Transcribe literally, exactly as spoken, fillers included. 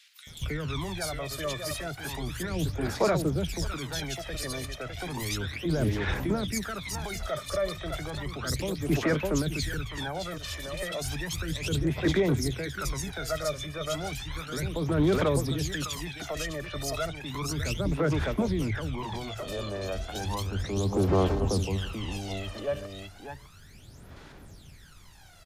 Hokejowy mundial awansują zwycięzcy półfinału. Oraz zespół, który zajmie trzecie miejsce w turnieju Ileju. Na piłkarskich boiskach w kraju w tym tygodniu Puchar Polski. W pierwszym meczu ćwierćfinałowym dzisiaj o dwudziestej czterdzieści pięć G K S Katowice zagra z Widzewem Łódź. Lech Poznań jutro o dwudziestej trzydzieści podejmie przy bułgarskiej Górnika Zabrze. Mówi Michał Gurgun. Wiemy, jak może w tym roku zdobyć Puchar Polski i jak...